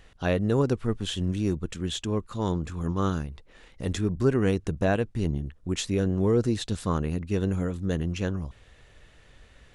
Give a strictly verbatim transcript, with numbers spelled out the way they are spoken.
I had no other purpose in view but to restore calm to her mind, and to obliterate the bad opinion which the unworthy Steffani had given her of men in general.